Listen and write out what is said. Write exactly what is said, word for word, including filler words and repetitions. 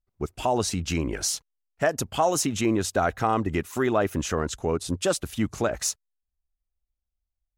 with Policy Genius. Head to policy genius dot com to get free life insurance quotes in just a few clicks.